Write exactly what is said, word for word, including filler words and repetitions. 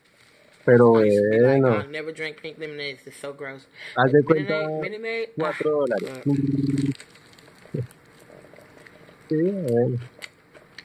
Pero bueno. Like, I've never drank pink lemonade. It's so gross. Haz de cuenta Minute Maid, cuatro dólares. Sí, bueno.